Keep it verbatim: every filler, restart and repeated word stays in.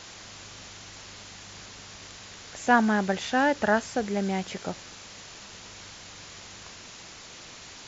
самая большая трасса для мячиков